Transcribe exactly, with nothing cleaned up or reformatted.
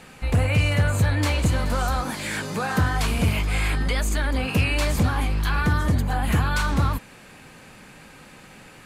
Pales unreachable, bright. Destiny is my eyes, but how